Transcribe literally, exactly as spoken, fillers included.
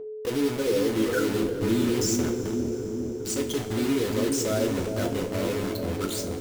Everywhere the leaves, such a beauty of outside the pebble all over sun.